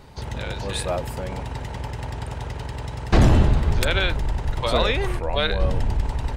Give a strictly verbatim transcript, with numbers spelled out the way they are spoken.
That What's it. that thing? Is that a Quellion? What?